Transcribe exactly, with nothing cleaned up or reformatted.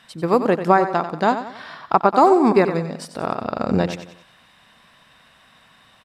себе выбрать два этапа, да, а потом первое место начать.